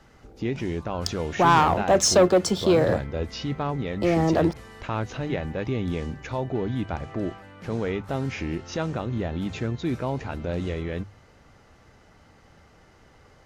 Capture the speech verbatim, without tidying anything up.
截止到九十年代初， so 短短的七八年时间，他参演的电影超过一百部，成为当时香港演艺圈最高产的演员。